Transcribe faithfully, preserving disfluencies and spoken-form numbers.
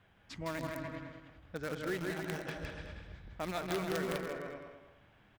this morning as I was reading that. I'm not doing very well.